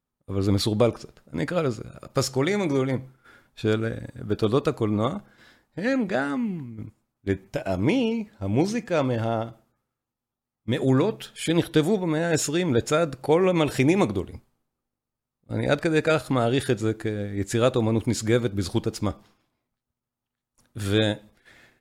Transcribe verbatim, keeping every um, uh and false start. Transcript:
אבל זה מסורבל קצת. אני אקרא לזה, הפסקולים הגדולים של בתולדות הקולנוע, הם גם, לטעמי, המוזיקה מהמעולות שנכתבו במאה ה-עשרים לצד כל המלחינים הגדולים. אני עד כדי כך מעריך את זה כיצירת אומנות נשגבת בזכות עצמה.